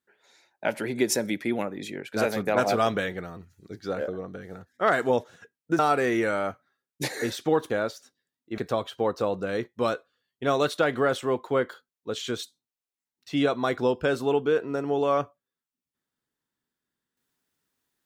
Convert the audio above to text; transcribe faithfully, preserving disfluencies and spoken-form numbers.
after he gets M V P one of these years. Because I think what, that's happen. what I'm banking on. Exactly yeah. what I'm banking on. All right. Well, this is not a uh, a sportscast. You can talk sports all day, but you know, let's digress real quick. Let's just tee up Mike Lopez a little bit, and then we'll uh